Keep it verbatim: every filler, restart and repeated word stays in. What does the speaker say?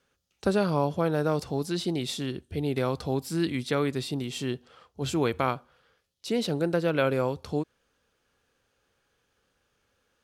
大家好，欢迎来到投资心理室，陪你聊投资与交易的心理室。我是伟爸，今天想跟大家聊聊投